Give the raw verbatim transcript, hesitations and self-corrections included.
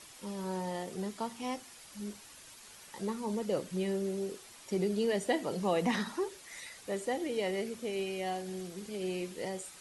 Ờ, nó có khác, nó không có được như thì đương nhiên là sếp vẫn ngồi đó và sếp bây giờ thì thì, ờ, thì, ờ,